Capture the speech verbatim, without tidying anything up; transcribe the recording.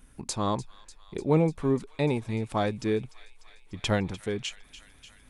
Tom, it wouldn't prove anything if I did. He turned to Fidge.